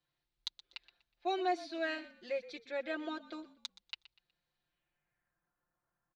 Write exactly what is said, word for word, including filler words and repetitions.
Ƒome sue le tsitre ɖe mɔto.